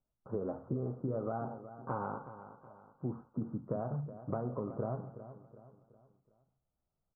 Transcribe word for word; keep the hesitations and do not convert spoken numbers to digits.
que la ciencia va a justificar, va a encontrar